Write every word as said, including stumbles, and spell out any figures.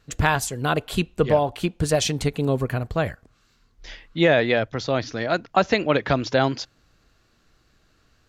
passer, not a keep the yeah. ball, keep possession ticking over kind of player. Yeah, yeah, precisely. I, I think what it comes down to